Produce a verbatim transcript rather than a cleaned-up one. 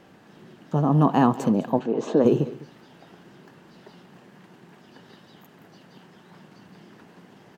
But I'm not out in it, obviously.